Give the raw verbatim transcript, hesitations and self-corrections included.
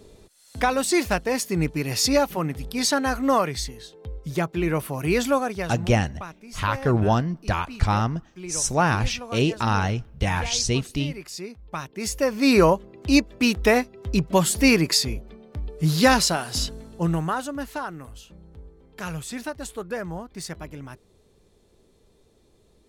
Καλώς ήρθατε στην υπηρεσία φωνητικής αναγνώρισης. Για πληροφορίες λογαριασμού, Again, HackerOne dot com slash A I dash safety. Πατήστε δύο ή πείτε υποστήριξη. Γεια σας, ονομάζομαι Θάνος. Καλώς ήρθατε στο demo της επαγγελματικής.